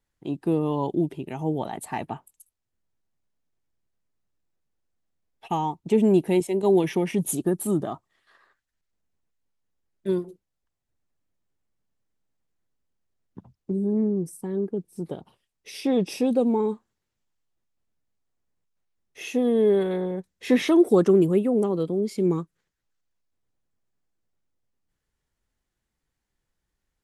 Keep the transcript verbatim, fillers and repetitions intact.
一个物品，然后我来猜吧。好，就是你可以先跟我说是几个字的。嗯嗯，三个字的，是吃的吗？是是生活中你会用到的东西吗？